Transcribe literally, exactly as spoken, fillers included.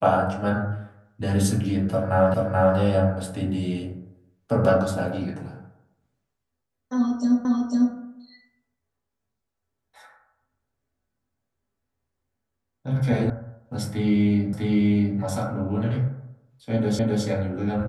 Pak, cuman dari segi internal internalnya yang mesti diperbagus lagi gitu lah. Oke, mesti di masak dulu nih. Saya udah, saya udah siang juga kan.